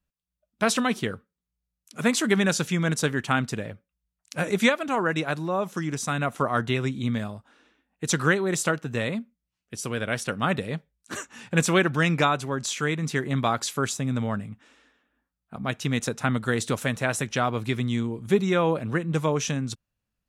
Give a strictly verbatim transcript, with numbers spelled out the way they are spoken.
Pastor Mike here. Thanks for giving us a few minutes of your time today. Uh, if you haven't already, I'd love for you to sign up for our daily email. It's a great way to start the day. It's the way that I start my day. And it's a way to bring God's word straight into your inbox first thing in the morning. Uh, my teammates at Time of Grace do a fantastic job of giving you video and written devotions.